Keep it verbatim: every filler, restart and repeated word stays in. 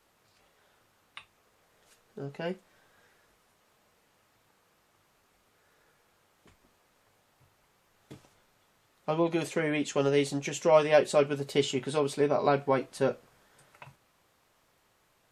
Okay. I will go through each one of these and just dry the outside with a tissue, because obviously that'll add weight to it.